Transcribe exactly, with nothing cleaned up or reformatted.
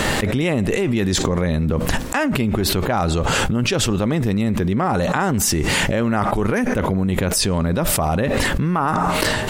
cliente e via discorrendo. Anche in questo caso non c'è assolutamente niente di male, anzi è una corretta comunicazione da fare, ma